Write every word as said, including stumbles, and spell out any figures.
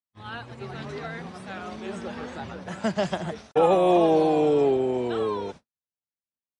This is the first time I've Oh.